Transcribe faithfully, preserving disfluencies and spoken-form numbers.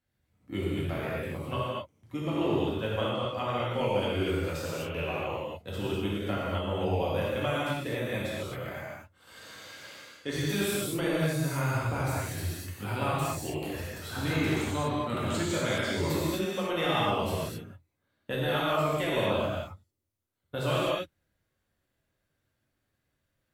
ylläpäin. No, kyllä mä luulen, että mä oon ainakaan kolme ylläpäin sellainen vielä ollut. Ja suurin piirtein tämän on ollut, että ehkä mä sitten en ensimmäistäkään. Ja sitten jos meillä sitten päästäkin, kyllähän lapsi kulkee. Niin, no, no sit sä menet silloin. Sitten mä menin aamulla sinne. Ja ne alkaa kellolla. Ne soi